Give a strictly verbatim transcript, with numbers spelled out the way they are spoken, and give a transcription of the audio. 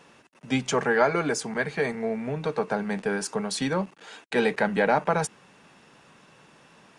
Dicho regalo le sumerge en un mundo totalmente desconocido que le cambiará para siempre.